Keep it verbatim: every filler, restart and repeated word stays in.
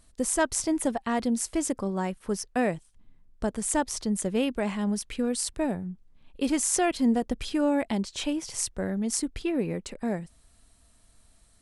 The substance of Adam's physical life was earth, but the substance of Abraham was pure sperm. It is certain that the pure and chaste sperm is superior to earth.